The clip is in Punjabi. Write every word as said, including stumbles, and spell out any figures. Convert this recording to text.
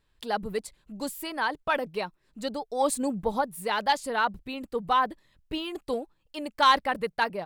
ਕਲੱਬ ਵਿੱਚ ਗੁੱਸੇ ਨਾਲ ਭੜਕ ਗਿਆ ਜਦੋਂ ਉਸ ਨੂੰ ਬਹੁਤ ਜ਼ਿਆਦਾ ਸ਼ਰਾਬ ਪੀਣ ਤੋਂ ਬਾਅਦ ਪੀਣ ਤੋਂ ਇਨਕਾਰ ਕਰ ਦਿੱਤਾ ਗਿਆ।